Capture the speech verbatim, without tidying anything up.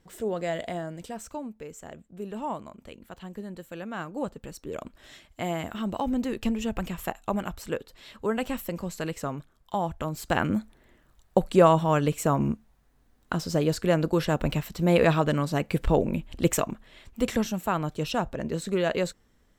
frågar en klasskompis så här, vill du ha någonting? För att han kunde inte följa med och gå till Pressbyrån. Eh, och han bara, ja ah, men du, kan du köpa en kaffe? Ja men absolut. Och den där kaffen kostar liksom arton spänn. Och jag har liksom, alltså så här, jag skulle ändå gå och köpa en kaffe till mig och jag hade någon så här kupong liksom. Det är klart som fan att jag köper den. Jag skulle, jag,